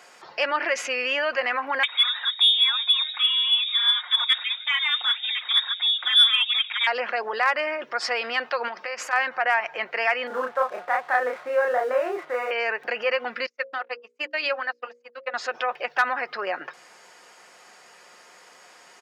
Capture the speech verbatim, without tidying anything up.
Hemos recibido, tenemos una... regulares. El procedimiento, como ustedes saben, para entregar indultos está establecido en la ley, se requiere cumplir ciertos requisitos y es una solicitud que nosotros estamos estudiando.